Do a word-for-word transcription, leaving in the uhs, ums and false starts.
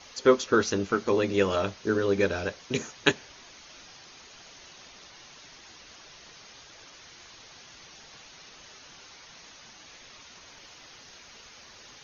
spokesperson for Caligula. You're really good at it.